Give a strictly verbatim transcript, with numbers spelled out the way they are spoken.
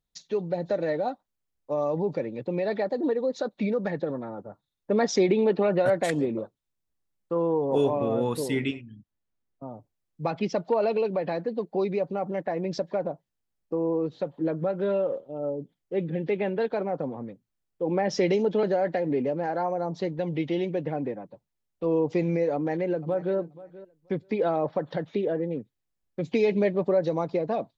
जो बेहतर रहेगा अ, वो करेंगे। तो मेरा क्या था कि मेरे को सब तीनों बेहतर बनाना था, तो मैं शेडिंग में थोड़ा ज्यादा टाइम ले अच्छा। लिया। तो अ, ओहो, तो सीडिंग में। हाँ, बाकी सबको अलग अलग बैठाए थे, तो कोई भी अपना अपना टाइमिंग सबका था। तो सब लगभग अ, एक घंटे के अंदर करना था हमें। तो मैं शेडिंग में थोड़ा ज्यादा टाइम ले लिया, मैं आराम आराम से एकदम डिटेलिंग पे ध्यान दे रहा था। तो फिर मेरा मैंने लगभग फिफ्टी थर्टी, अरे नहीं, फिफ्टी एट मिनट में पूरा जमा किया था।